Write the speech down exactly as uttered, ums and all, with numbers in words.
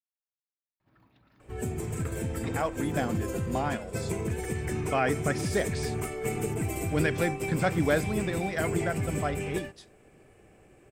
Out-rebounded Miles by, by six. When they played Kentucky Wesleyan, they only out-rebounded them by eight.